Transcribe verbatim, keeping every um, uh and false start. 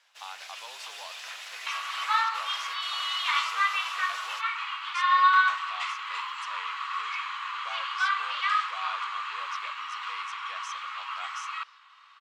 And I've also wanted to come and take this opportunity as well to say thank you so much to everyone who support the podcast and Make Contain, because without the support of you guys, I wouldn't be able to get these amazing guests on the podcast.